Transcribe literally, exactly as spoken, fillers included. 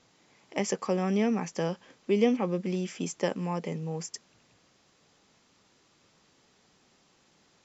as A colonial master William probably feasted more than most